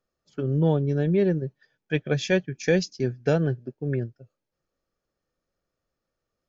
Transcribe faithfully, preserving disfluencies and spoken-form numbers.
но не намерены прекращать участие в данных документах.